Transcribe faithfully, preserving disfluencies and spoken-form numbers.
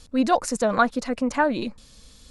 We doctors don't like it, I can tell you.